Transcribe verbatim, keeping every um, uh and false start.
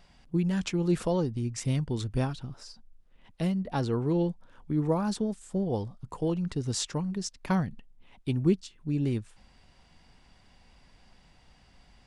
We naturally follow the examples about us, and as a rule, we rise or fall according to the strongest current in which we live.